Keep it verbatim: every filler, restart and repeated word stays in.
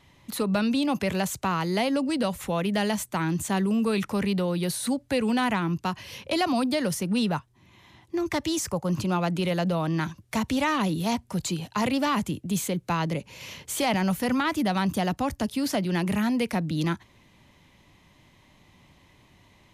il suo bambino per la spalla e lo guidò fuori dalla stanza, lungo il corridoio, su per una rampa, e la moglie lo seguiva. «Non capisco», continuava a dire la donna. «Capirai, eccoci, arrivati», disse il padre. Si erano fermati davanti alla porta chiusa di una grande cabina.